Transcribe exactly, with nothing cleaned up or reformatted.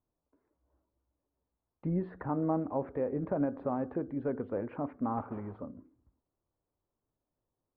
Dies kann man auf der Internetseite dieser Gesellschaft nachlesen.